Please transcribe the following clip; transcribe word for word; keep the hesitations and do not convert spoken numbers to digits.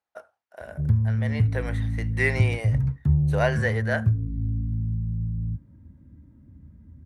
آه، الماني انت مش هتديني سؤال زي ده؟